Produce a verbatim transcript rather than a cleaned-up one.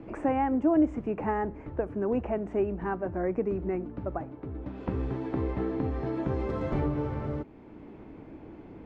six a m, join us if you can, but from the weekend team, have a very good evening. Bye-bye.